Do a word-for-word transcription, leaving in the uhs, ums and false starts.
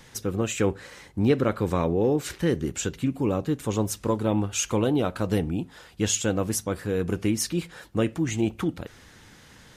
Z pewnością nie brakowało wtedy, przed kilku laty, tworząc program szkolenia Akademii, jeszcze na Wyspach Brytyjskich, no i później tutaj.